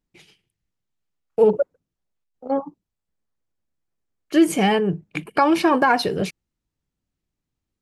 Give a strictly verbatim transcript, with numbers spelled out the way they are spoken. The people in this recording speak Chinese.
我会说之前刚上大学的时